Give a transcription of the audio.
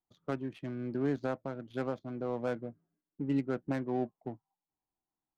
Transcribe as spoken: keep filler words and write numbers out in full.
Rozchodził się mdły zapach drzewa sandałowego i wilgotnego łupku.